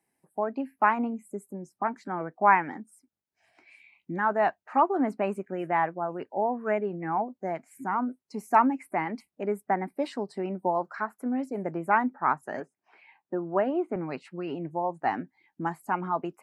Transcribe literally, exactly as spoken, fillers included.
for defining systems' functional requirements. Now, the problem is basically that while we already know that some, to some extent it is beneficial to involve customers in the design process, the ways in which we involve them must somehow be